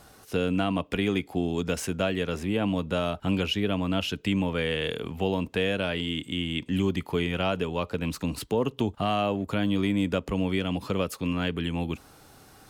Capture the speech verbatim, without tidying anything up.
nama priliku da se dalje razvijamo, da angažiramo naše timove volontera i, i ljudi koji rade u akademskom sportu, a u krajnjoj liniji da promoviramo Hrvatsku na najbolji mogući.